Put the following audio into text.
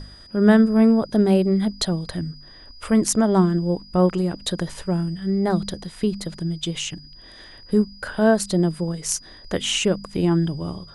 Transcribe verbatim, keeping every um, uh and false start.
Remembering what the maiden had told him, Prince Milan walked boldly up to the throne and knelt at the feet of the magician, who cursed in a voice that shook the underworld.